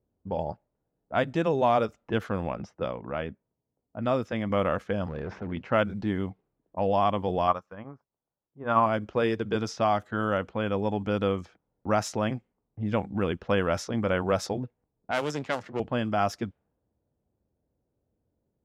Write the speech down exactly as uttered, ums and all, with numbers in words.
ball. I did a lot of different ones though, right? Another thing about our family is that we try to do a lot of a lot of things. You know, I played a bit of soccer. I played a little bit of wrestling. You don't really play wrestling, but I wrestled. I wasn't comfortable playing basketball.